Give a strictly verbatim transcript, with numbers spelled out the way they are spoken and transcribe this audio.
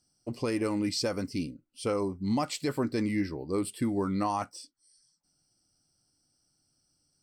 played only seventeen. So much different than usual. Those two were not